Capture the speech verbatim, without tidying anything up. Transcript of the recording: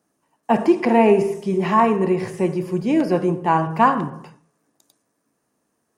E ti creis ch'il Heinrich seigi fugius ord in tal camp?